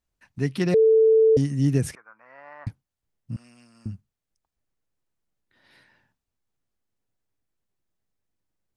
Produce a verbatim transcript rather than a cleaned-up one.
できればいいいいですけどね。うん。